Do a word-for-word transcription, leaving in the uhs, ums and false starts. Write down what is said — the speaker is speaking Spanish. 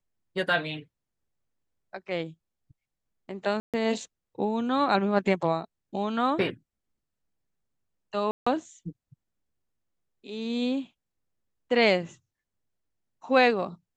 Yo también. Ok, entonces uno al mismo tiempo. Uno, Sí. dos y tres. Juego.